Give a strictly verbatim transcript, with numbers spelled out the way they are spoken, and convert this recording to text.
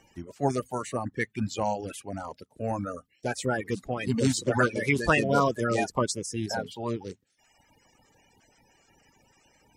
Before the first round pick, Gonzalez went out the corner. That's right. Good point. He, was, he was playing well at the earliest yeah, parts of the season. Absolutely.